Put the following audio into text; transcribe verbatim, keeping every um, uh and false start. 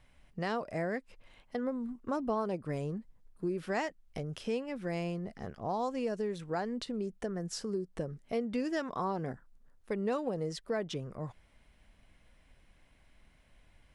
Now Eric and Mabanagrain, Guivret and King of Rain, and all the others run to meet them and salute them, and do them honor, for no one is grudging or